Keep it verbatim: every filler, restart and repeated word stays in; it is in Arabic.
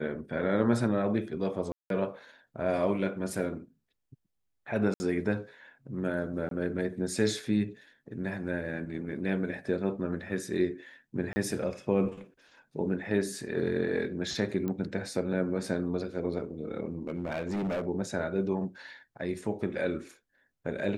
فاهم؟ فأنا مثلا أضيف إضافة صغيرة، آه، أقول لك مثلا حدث زي ده ما ما ما, ما يتنساش فيه إن إحنا يعني نعمل احتياطاتنا من حيث إيه؟ من حيث الأطفال، ومن حيث آه، المشاكل اللي ممكن تحصل. نعمل مثلا مثلا معازيم أو مثلا عددهم هيفوق الألف، فالألف